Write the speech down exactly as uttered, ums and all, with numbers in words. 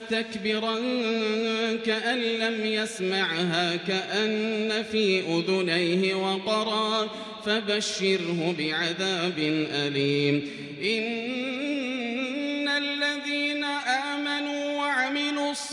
مستكبرا كأن لم يسمعها كأن في أذنيه وقرا فبشره بعذاب أليم. إن الذين آمنوا وعملوا